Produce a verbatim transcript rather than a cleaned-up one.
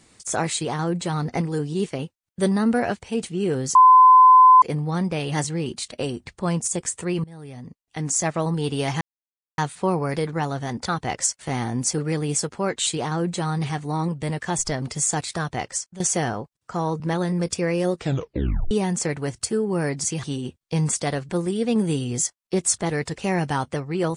Are Xiao Zhan and Liu Yifei. The number of page views in one day has reached eight point six three million, and several media have forwarded relevant topics. Fans who really support Xiao Zhan have long been accustomed to such topics. The so-called melon material can be answered with two words, he. Instead of believing these, it's better to care about the real